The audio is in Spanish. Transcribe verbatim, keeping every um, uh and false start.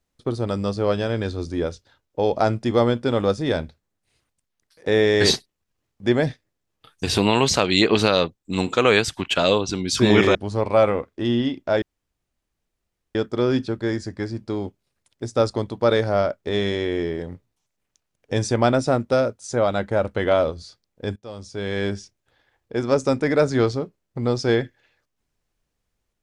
personas no se bañan en esos días. O antiguamente no lo hacían. Eh, Es- dime. Eso no lo sabía, o sea, nunca lo había escuchado, se me hizo muy Se raro. puso raro. Y hay otro dicho que dice que si tú estás con tu pareja eh, en Semana Santa, se van a quedar pegados. Entonces, es bastante gracioso. No sé.